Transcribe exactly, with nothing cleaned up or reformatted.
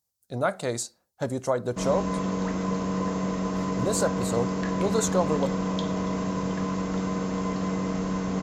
In that case, have you tried the choke? In this episode, you'll discover what